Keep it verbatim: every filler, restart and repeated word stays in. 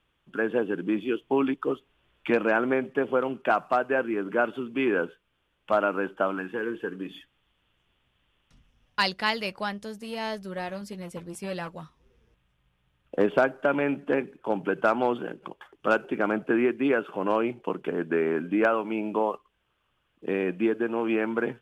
empresa de servicios públicos, que realmente fueron capaces de arriesgar sus vidas para restablecer el servicio. Alcalde, ¿cuántos días duraron sin el servicio del agua? Exactamente, completamos prácticamente diez días con hoy, porque desde el día domingo, eh, diez de noviembre,